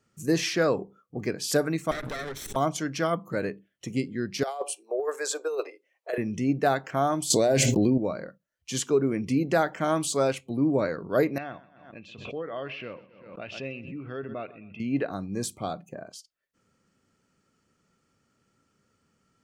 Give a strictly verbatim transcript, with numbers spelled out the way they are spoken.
this show will get a seventy-five dollars sponsored job credit to get your jobs more visibility at Indeed.com slash Blue Wire. Just go to Indeed.com slash Blue Wire right now and support our show by saying you heard about Indeed on this podcast.